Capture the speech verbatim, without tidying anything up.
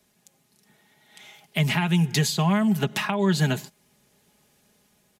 And having disarmed the powers and authorities,